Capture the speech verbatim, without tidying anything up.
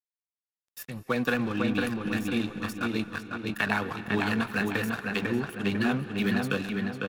Se encuentra en Bolivia, Brasil, Costa Rica, Nicaragua, Guyana Francesa, Perú, Surinam y Venezuela.